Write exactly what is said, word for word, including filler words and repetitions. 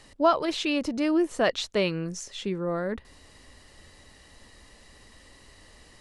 What was she to do with such things? She roared.